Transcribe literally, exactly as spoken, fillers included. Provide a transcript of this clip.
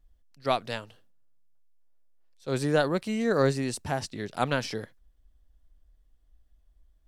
drop down. So is he that rookie year or is he this past years? I'm not sure.